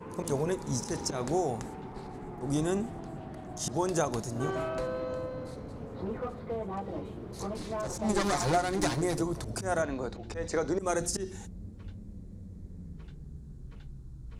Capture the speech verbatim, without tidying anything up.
그럼 요거는 이제 자고 여기는 기본 자거든요. 승리점을 알라라는 게 아니에요. 여기 독해하라는 거예요. 독해. 제가 눈이 말했지